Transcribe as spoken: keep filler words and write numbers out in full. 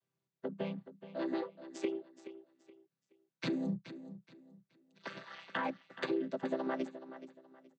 Ai, tô fazendo uma lista, uma lista, uma lista.